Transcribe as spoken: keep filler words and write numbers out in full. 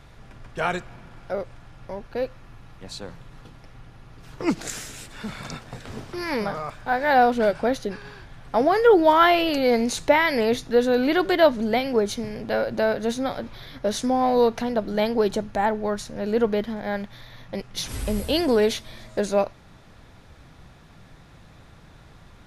Got it. Oh, okay. Yes, sir. hmm, I got also a question. I wonder why in Spanish there's a little bit of language, and the, the, there's not a small kind of language of bad words, a little bit, and, and in English there's a